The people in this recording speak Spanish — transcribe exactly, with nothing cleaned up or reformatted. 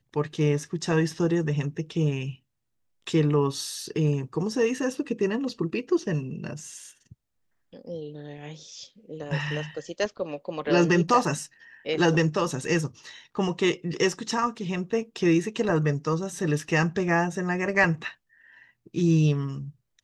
porque he escuchado historias de gente que, que los, eh, ¿cómo se dice esto? Que tienen los pulpitos en las, La- Ay, las, las cositas como, como las redonditas. ventosas, las Eso. ventosas, eso. Como que he escuchado que gente que dice que las ventosas se les quedan pegadas en la garganta y,